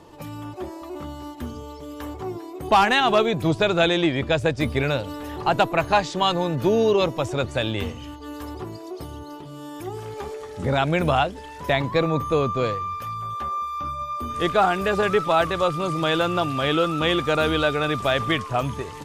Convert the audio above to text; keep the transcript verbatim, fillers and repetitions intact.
पाण्याअभावी धुसर झालेली विकासाची किरणं आता प्रकाशमान होऊन दूरवर पसरत चालली आहे। ग्रामीण भाग टँकर मुक्त होतोय। एका हंड्यासाठी पहाटेपासूनच महिलांना मैलोन मैल करावी लागणारी पायपीट थांबते।